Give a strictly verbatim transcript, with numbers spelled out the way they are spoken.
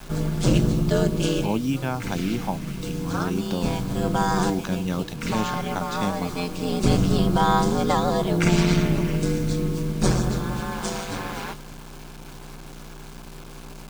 我依家喺何田里度，附近有停車場泊車嗎？